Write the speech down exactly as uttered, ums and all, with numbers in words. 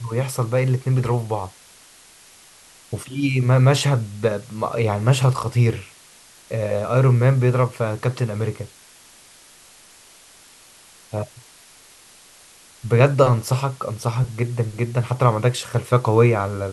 ويحصل بقى الاتنين بيضربوا في بعض. وفي م- مشهد ب- م- يعني مشهد خطير. آه، ايرون مان بيضرب في كابتن امريكا. آه، بجد انصحك انصحك جدا جدا، حتى لو ما عندكش خلفية قوية على